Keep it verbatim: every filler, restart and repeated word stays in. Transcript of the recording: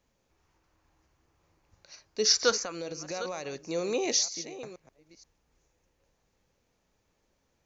ты что со мной разговаривать не умеешь себе